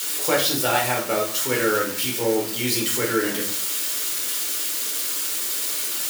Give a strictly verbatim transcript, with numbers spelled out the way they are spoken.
questions that I have about Twitter and people using Twitter in different